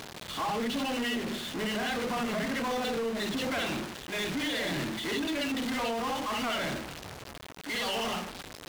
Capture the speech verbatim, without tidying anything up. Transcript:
ఆ విషయాన్ని మీరు లేకపోతే వెంకటబాబు నేను చెప్పాను, నేను ఫీల్ అయ్యాను. ఎందుకంటే ఫీల్ అవ్వడం అన్నాడు. ఫీల్ అవ్వడం